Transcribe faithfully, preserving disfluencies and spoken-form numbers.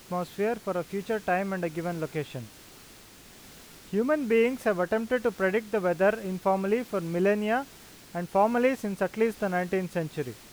atmosphere for a future time and a given location. Human beings have attempted to predict the weather informally for millennia and formally since at least the nineteenth century.